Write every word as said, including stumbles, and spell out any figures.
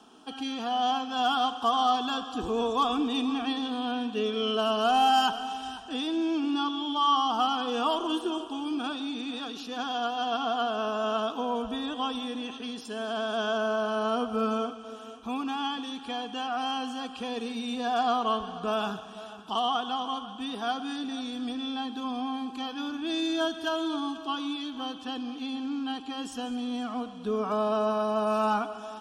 هذا قالت هو من عند الله إن الله يرزق من يشاء بغير حساب. هنالك دعا زكريا ربه قال رب هب لي من لدنك ذرية طيبة إنك سميع الدعاء.